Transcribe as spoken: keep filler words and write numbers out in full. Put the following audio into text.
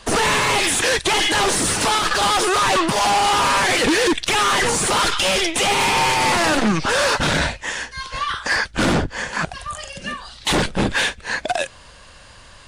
Bags! Get the fuck off my board! God fucking damn!